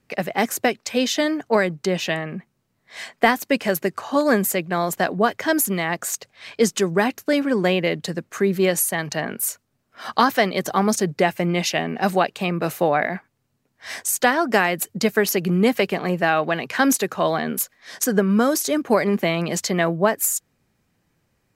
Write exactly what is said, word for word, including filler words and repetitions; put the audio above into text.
of expectation or addition. That's because the colon signals that what comes next is directly related to the previous sentence. Often it's almost a definition of what came before. Style guides differ significantly, though, when it comes to colons, so the most important thing is to know what's